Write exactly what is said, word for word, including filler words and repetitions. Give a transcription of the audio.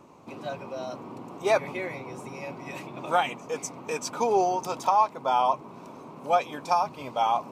You can talk about yep. what you're hearing is the ambient noise. Right. It's it's cool to talk about what you're talking about